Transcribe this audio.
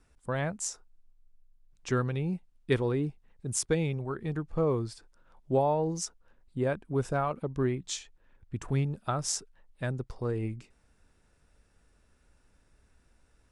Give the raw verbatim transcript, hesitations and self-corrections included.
France, Germany, Italy, and Spain were interposed, walls yet without a breach, between us and the plague.